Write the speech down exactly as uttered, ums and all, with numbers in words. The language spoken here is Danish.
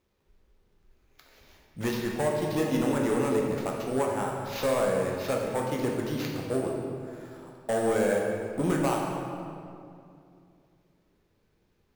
Hvis vi prøver at kigge lidt i nogle af de underliggende faktorer her, så, øh, så vi prøver at kigge lidt på dieselforbruget. Og øh, umiddelbart